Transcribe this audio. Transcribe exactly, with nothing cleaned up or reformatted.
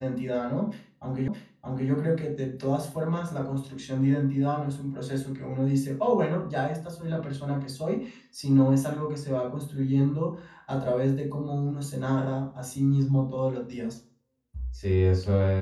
identidad, ¿no? Aunque yo, aunque yo creo que de todas formas la construcción de identidad no es un proceso que uno dice, oh, bueno, ya esta soy la persona que soy, sino es algo que se va construyendo a través de cómo uno se narra a sí mismo todos los días. Sí, eso es